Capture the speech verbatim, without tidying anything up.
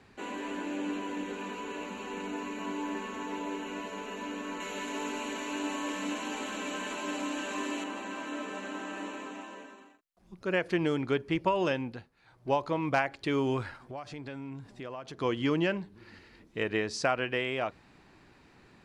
Good afternoon, good people, and welcome back to Washington Theological Union. It is Saturday,